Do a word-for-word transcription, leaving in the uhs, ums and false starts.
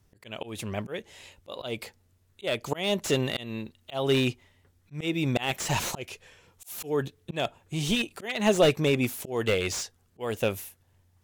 you're going to always remember it. But, like, yeah, Grant and, and Ellie, maybe Max have, like, four... No, he Grant has, like, maybe four days worth of